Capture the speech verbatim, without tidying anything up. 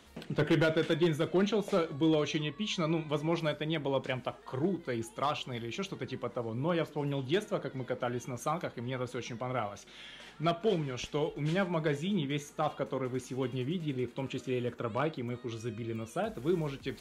Так, ребята, этот день закончился, было очень эпично, ну, возможно, это не было прям так круто и страшно или еще что-то типа того, но я вспомнил детство, как мы катались на санках, и мне это все очень понравилось. Напомню, что у меня в магазине весь став, который вы сегодня видели, в том числе электробайки, мы их уже забили на сайт, вы можете